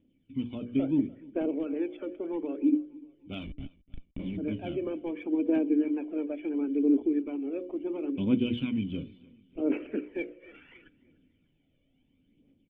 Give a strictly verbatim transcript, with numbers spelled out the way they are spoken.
میخواد بگو. در قالب چهار رباعی. بله. اگه من با شما درد دل نکنم و شنوندگان خوبی برنامه کجا برم؟ آقا جاش هم اینجاست.